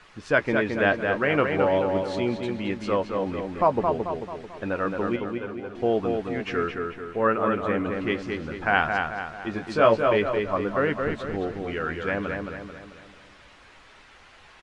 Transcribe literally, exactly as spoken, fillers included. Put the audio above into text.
The second is that the reign of law would seem to be itself only probable, and that our belief that hold in the future, or in unexamined cases in the past, is itself based upon the very principle we are examining.